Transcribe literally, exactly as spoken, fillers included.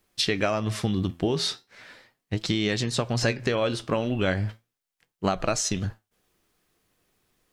chegar lá no fundo do poço é que a gente só consegue ter olhos pra um lugar. Lá pra cima.